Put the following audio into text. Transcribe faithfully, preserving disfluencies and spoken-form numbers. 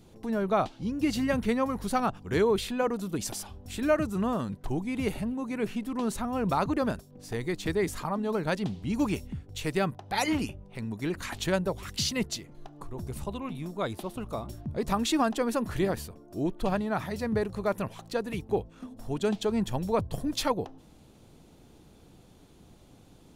분열과 인계 질량 개념을 구상한 레오 실라르드도 있었어. 실라르드는 독일이 핵무기를 휘두르는 상황을 막으려면 세계 최대의 산업력을 가진 미국이 최대한 빨리 핵무기를 갖춰야 한다고 확신했지. 그렇게 서두를 이유가 있었을까? 아니, 당시 관점에선 그래야 했어. 오토 한이나 하이젠베르크 같은 학자들이 있고 호전적인 정부가 통치하고